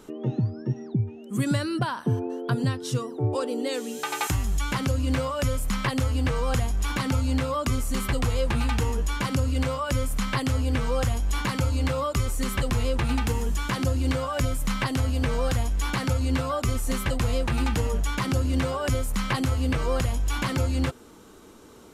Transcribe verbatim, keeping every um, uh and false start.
Remember, I'm not your ordinary. I know you know this, I know you know that. I know you know this is the way we roll. I know you know this, I know you know that. I know you know this is the way we roll. I know you know this, I know you know that. I know you know this is the way we roll. I know you know this, I know you know that. I know you know.